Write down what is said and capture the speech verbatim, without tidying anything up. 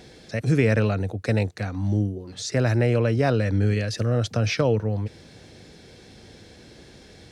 Se on hyvin erilainen kuin kenenkään muun. Siellähän ei ole jälleenmyyjää, siellä on ainoastaan showroom.